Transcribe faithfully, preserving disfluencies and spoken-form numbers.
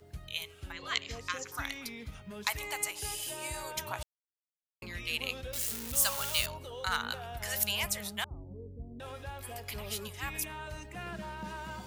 in my life as a friend? I think that's a huge question when you're dating someone new. Um, because if the answer is no, the connection you have is